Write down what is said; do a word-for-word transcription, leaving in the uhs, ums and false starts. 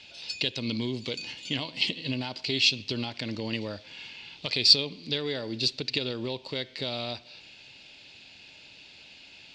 get them to move, but you know, in an application, they're not going to go anywhere. Okay, so there we are. We just put together a real quick uh,